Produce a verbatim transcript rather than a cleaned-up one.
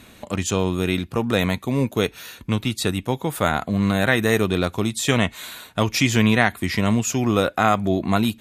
risolvere il problema. E comunque, notizia di poco fa, un raid aereo della coalizione ha ucciso in Iraq, vicino a Mosul, Abu Malik